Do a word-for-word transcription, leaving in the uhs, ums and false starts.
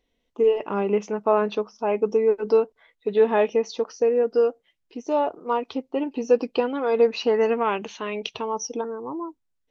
Ailesine falan çok saygı duyuyordu. Çocuğu herkes çok seviyordu. Pizza marketlerin, pizza dükkanların öyle bir şeyleri vardı sanki. Tam hatırlamıyorum ama.